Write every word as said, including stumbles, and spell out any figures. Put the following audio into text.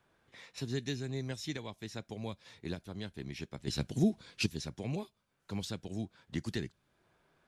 Ça faisait des années, merci d'avoir fait ça pour moi. Et l'infirmière fait, mais j'ai pas fait ça pour vous, j'ai fait ça pour moi. Comment ça pour vous? D'écouter avec